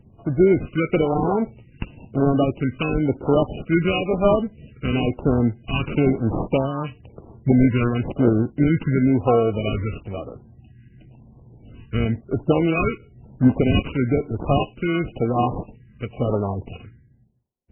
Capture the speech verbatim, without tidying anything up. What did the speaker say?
to do is flip it around, and I can find the correct screwdriver head, and I can actually install the new Allen screw into the new hole that I just threaded. And if done right, you can actually get the top tubes to last a set of long time.